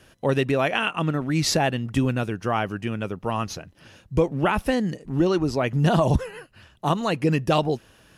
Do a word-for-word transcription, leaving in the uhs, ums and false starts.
or they'd be like, ah, I'm going to reset and do another drive or do another Bronson. But Refn really was like, no, I'm like going to double.